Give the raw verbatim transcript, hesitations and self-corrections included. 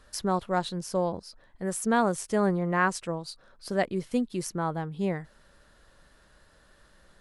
smelt Russian souls, and the smell is still in your nostrils, so that you think you smell them here.